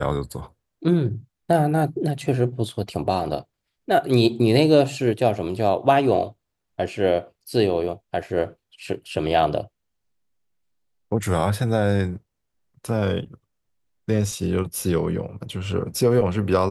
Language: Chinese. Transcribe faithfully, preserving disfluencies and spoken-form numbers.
聊着做。嗯，那那那确实不错，挺棒的。那你你那个是叫什么叫蛙泳，还是自由泳，还是是什么样的？我主要现在在练习就是自由泳，就是自由泳是比较